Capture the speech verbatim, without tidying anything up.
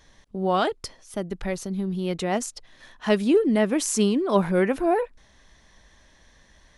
"What?" said the person whom he addressed. "Have you never seen or heard of her?"